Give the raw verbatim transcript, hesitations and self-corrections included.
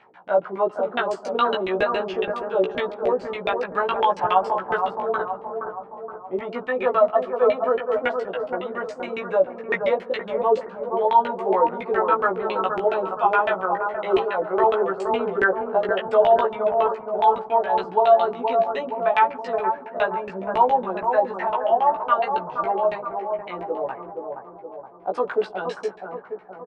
Uh, promote some kind of smell in you that then trans uh, transports you back to grandma's house on Christmas morning. Maybe you can think of a, a favorite Christmas when you received the, the gift that you most longed for. You can remember being a boy of five or eight, a girl who received your uh, that doll you most longed for as well. And you can think back to uh, these moments that just have all kinds of joy and delight. That's what Christmas is.